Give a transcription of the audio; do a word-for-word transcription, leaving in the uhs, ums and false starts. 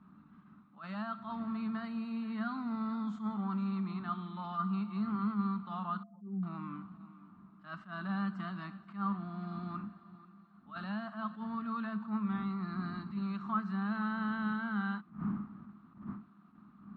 ويا قوم من ينصرني من الله إن طردتهم أفلا تذكرون ولا أقول لكم عندي خزائن